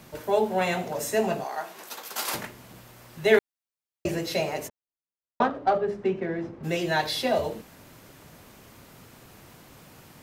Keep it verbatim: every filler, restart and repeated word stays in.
a program or seminar, there is a chance one of the speakers may not show.